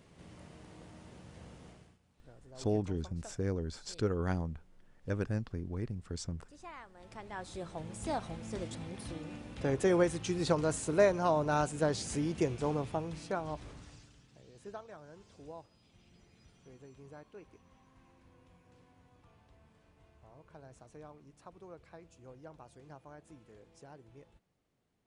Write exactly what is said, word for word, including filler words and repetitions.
Soldiers and sailors stood around, evidently waiting for something. 接下来我们看到是红色红色的虫族。对，这一位是橘子熊的 Slan 哈，那是在十一点钟的方向哦，也是张两人图哦。对，这已经是在对点。好，看来傻塞要以差不多的开局哦，一样把水晶塔放在自己的家里面。